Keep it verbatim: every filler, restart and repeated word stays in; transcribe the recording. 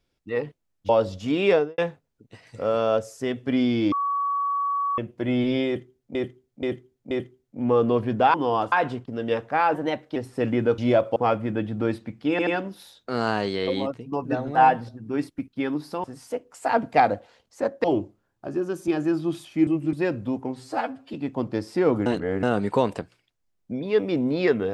né? Pós-dia, né? Uh, sempre, sempre uma novidade, novidade aqui na minha casa, né? Porque você lida dia com a vida de dois pequenos. Ai, aí, então, as tem novidades uma... de dois pequenos são... Você sabe, cara, isso é tão... Às vezes, assim, às vezes os filhos os educam. Sabe o que, que aconteceu, Guilherme? Ah, me conta. Minha menina...